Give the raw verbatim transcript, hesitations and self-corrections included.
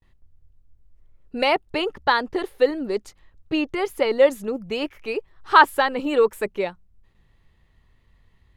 ਮੈਂ pink panther film ਵਿੱਚ Peter sailors ਨੂੰ ਦੇਖ ਕੇ ਹਾਸਾ ਨਹੀਂ ਰੋਕ ਸਕਿਆ।